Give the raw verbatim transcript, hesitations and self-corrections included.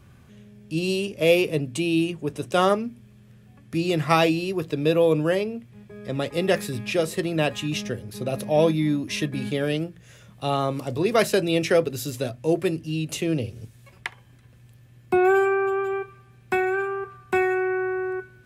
E, A, and D with the thumb, B and high E with the middle and ring, and my index is just hitting that G string. So that's all you should be hearing. Um, I believe I said in the intro, but this is the open E tuning.